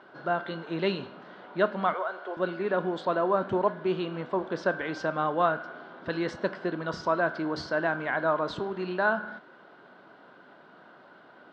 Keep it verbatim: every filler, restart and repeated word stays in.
باق إليه يطمع أن تظلله صلوات ربه من فوق سبع سماوات، فليستكثر من الصلاة والسلام على رسول الله.